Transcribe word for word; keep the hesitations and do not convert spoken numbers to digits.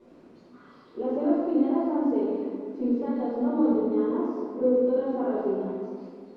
Les seves pioneres van ser ciutats no molt llunyanes productores de resina.